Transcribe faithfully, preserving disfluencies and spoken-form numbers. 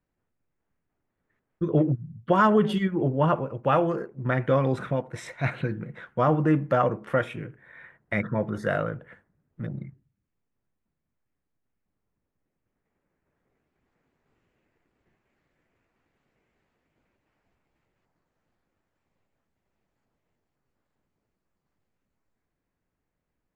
Why would you, why, why would McDonald's come up with a salad menu? Why would they bow to pressure and come up with a salad menu?